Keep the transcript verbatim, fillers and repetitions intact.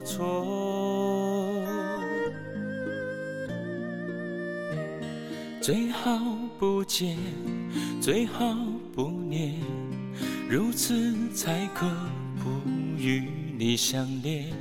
錯，最好不見，最好不念，如此才可不與你相戀。